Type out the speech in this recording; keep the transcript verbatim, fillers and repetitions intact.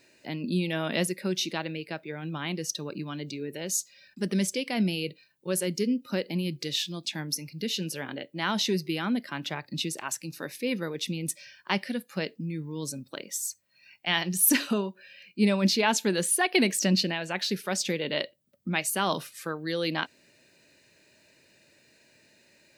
And, you know, as a coach, you got to make up your own mind as to what you want to do with this. But the mistake I made was I didn't put any additional terms and conditions around it. Now she was beyond the contract and she was asking for a favor, which means I could have put new rules in place. And so, you know, when she asked for the second extension, I was actually frustrated at myself for really not